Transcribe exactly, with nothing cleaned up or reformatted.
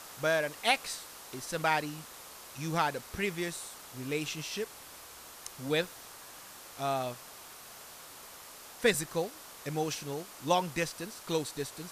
But an ex is somebody you had a previous relationship with, uh, physical, emotional, long distance, close distance,